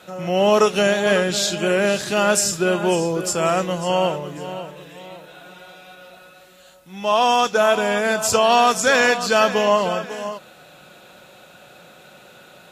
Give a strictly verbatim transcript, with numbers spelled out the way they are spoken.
مرغ عشق خسته و تنهای مادر تازه جوان